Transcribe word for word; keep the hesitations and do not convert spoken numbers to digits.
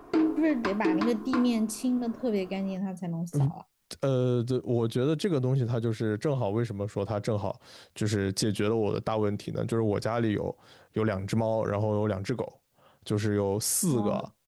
是不是得把那个地面清的特别干净，它才能扫啊？呃，这我觉得这个东西它就是正好，为什么说它正好就是解决了我的大问题呢？就是我家里有有两只猫，然后有两只狗，就是有四个